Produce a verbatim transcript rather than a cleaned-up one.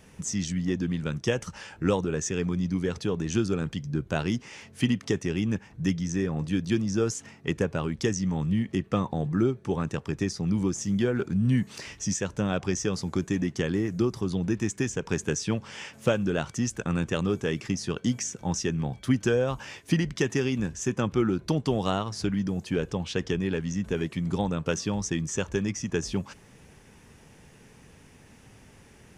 six juillet deux mille vingt-quatre, lors de la cérémonie d'ouverture des Jeux Olympiques de Paris, Philippe Catherine, déguisé en dieu Dionysos, est apparu quasiment nu et peint en bleu pour interpréter son nouveau single « Nu ». Si certains appréciaient en son côté décalé, d'autres ont détesté sa prestation. Fan de l'artiste, un internaute a écrit sur X, anciennement Twitter, « Philippe Catherine, c'est un peu le tonton rare, celui dont tu attends chaque année la visite avec une grande impatience et une certaine excitation.